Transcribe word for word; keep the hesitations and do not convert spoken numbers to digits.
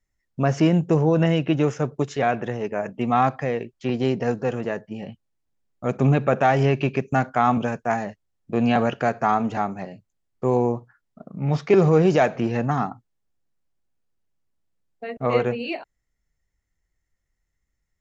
Machine तो हो नहीं कि जो सब कुछ याद रहेगा, दिमाग है, चीजें इधर उधर हो जाती है। और तुम्हें पता ही है कि कितना काम रहता है, दुनिया भर का ताम झाम है, तो मुश्किल हो ही जाती है ना। पर फिर और भी